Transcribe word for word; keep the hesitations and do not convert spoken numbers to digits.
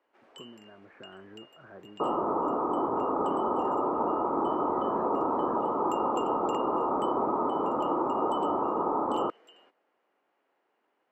ikumi na mushanju ahari